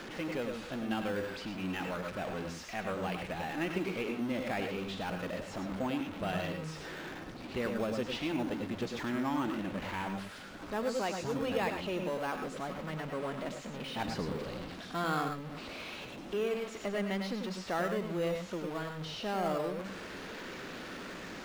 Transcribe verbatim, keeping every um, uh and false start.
think of another T V network that was ever like that. And I think, Nick, I aged out of it at some point, but there was a channel that you could just turn it on and it would have... That was like, when we got cable, that was like my number one destination. Absolutely. Um, it, as I mentioned, just started with the one show.